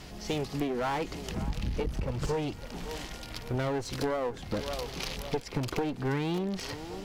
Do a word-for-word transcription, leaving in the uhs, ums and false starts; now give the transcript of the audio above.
seems to be right. It's complete. I know this is gross, but it's complete greens.